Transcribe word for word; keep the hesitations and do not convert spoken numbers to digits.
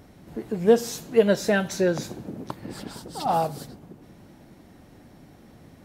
This, in a sense, is uh,